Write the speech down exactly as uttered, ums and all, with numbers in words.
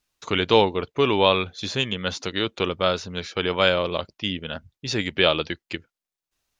Kui oli tookord põlu all, siis inimestega jutule pääsemiseks oli vaja olla aktiivne, isegi pealetükkiv.